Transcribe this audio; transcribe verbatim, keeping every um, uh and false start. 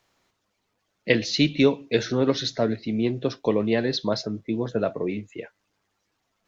El sitio es uno de los establecimientos coloniales más antiguos de la provincia.